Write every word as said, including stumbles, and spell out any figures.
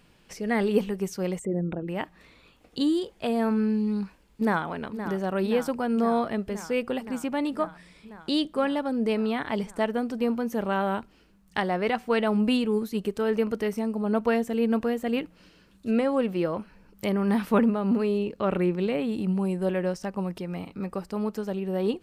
y es lo que suele ser en realidad. Y eh, nada, bueno, no, desarrollé no, eso cuando no, empecé no, con las crisis de pánico no, no, y con no, la pandemia, al estar tanto tiempo encerrada, al haber afuera un virus y que todo el tiempo te decían como no puedes salir, no puedes salir, me volvió en una forma muy horrible y, y muy dolorosa, como que me, me costó mucho salir de ahí.